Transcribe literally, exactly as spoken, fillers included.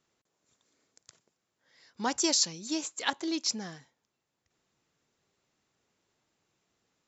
матеша есть отлично